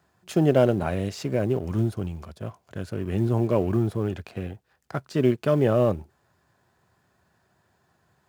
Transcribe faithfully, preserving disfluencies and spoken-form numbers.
춘이라는 나의 시간이 오른손인 거죠. 그래서 이 왼손과 오른손을 이렇게 깍지를 껴면